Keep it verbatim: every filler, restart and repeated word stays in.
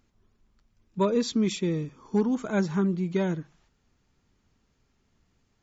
باعث میشه حروف از همدیگر